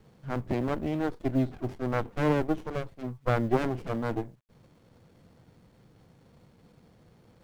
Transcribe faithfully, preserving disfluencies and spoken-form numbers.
همپیمان این است که ریسک خشونت‌ها را بشناسیم و انجامشان ندهیم.